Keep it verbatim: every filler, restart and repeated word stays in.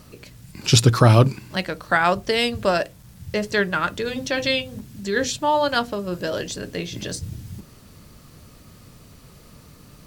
Just a crowd? Like a crowd thing, but if they're not doing judging, they're small enough of a village that they should just